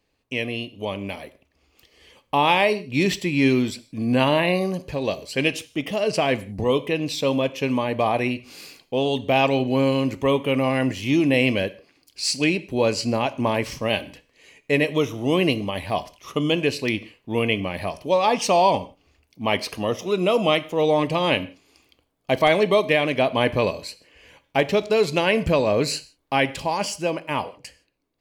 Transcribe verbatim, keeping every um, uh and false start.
any one night. I used to use nine pillows, and it's because I've broken so much in my body, old battle wounds, broken arms, you name it. Sleep was not my friend, and it was ruining my health, tremendously ruining my health. Well, I saw Mike's commercial, didn't know Mike for a long time. I finally broke down and got my pillows. I took those nine pillows, I tossed them out,